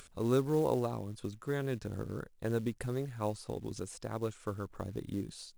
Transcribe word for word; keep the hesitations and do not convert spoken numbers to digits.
A liberal allowance was granted to her, and a becoming household was established for her private use.